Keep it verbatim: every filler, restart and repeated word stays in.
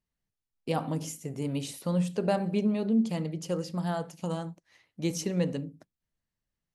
yapmak istediğim iş. Sonuçta ben bilmiyordum ki hani bir çalışma hayatı falan geçirmedim.